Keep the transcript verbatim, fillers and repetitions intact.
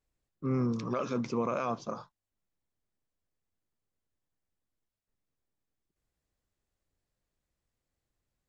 امم لا، كانت بتبقى رائعة بصراحة.